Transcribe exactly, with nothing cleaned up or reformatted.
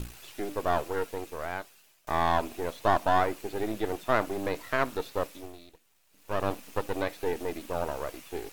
scoop about where things are at. Um, you know, stop by, because at any given time we may have the stuff you need, but, but the next day it may be gone already too.